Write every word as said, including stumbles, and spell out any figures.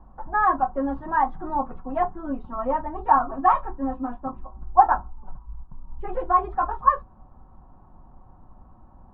Знаю, как ты нажимаешь кнопочку, я слышала, я замечала. Знаешь, как ты нажимаешь кнопочку? Вот так. Чуть-чуть водичка пошла.